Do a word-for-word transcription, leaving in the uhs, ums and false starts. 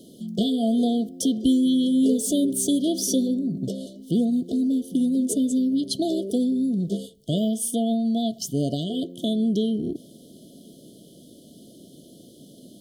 And I love to be a sensitive soul, feeling all my feelings as I reach my goal. There's so much that I can do.